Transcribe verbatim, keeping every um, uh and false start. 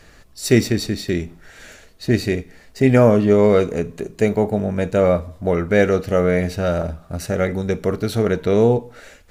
Sí, sí, sí, sí. Sí, sí. Sí, no, yo eh, te- tengo como meta volver otra vez a, a hacer algún deporte, sobre todo